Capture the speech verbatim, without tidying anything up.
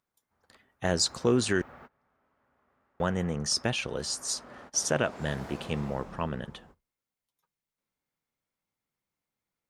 As closers and one-inning specialists, setup men became more prominent.